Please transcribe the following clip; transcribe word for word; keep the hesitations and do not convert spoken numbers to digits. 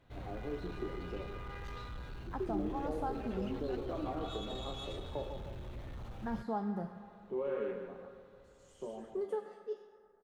还会是悬的。啊，总共要酸平。干嘛要等到他手痛？那酸的。对嘛，酸。那就一